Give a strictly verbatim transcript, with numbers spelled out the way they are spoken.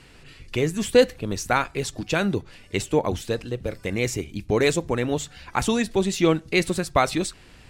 que es de usted que me está escuchando. Esto a usted le pertenece y por eso ponemos a su disposición estos espacios